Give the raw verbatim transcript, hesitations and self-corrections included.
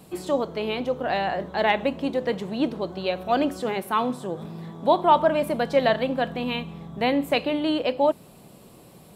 जो होते हैं, जो अरेबिक की जो तजवीद होती है, फोनिक्स जो हैं, साउंड्स जो, वो प्रॉपर वे से बच्चे लर्निंग करते हैं। देन सेकेंडली एक और